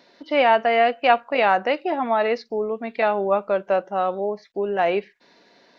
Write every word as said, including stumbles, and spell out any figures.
मुझे याद आया कि आपको याद है कि हमारे स्कूलों में क्या हुआ करता था, वो स्कूल लाइफ।